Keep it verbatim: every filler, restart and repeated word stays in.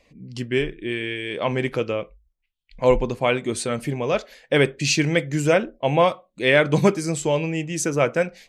gibi e, Amerika'da, Avrupa'da faaliyet gösteren firmalar evet pişirmek güzel ama eğer domatesin soğanın iyi değilse zaten